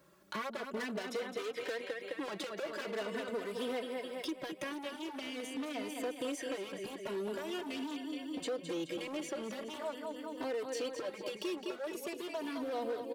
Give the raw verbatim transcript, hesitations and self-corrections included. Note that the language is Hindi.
अब अपना बजट देखकर मुझे तो घबराहट हो रही है कि पता नहीं मैं इसमें ऐसा पीस खरीद भी पाऊंगा या नहीं जो देखने में सुंदर भी हो और अच्छी क्वालिटी की गोल्ड से भी बना हुआ हो।